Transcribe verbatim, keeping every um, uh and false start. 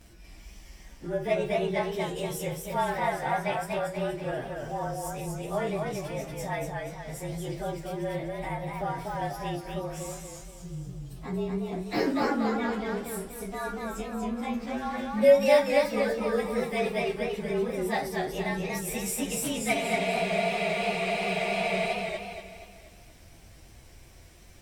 We were very, very lucky insofar as our next door neighbour was in the oil industry at the time, as he had gone through an advanced first aid course. And then, and no, no, no, no, the others were very, very grateful with us, actually, you know, it seems like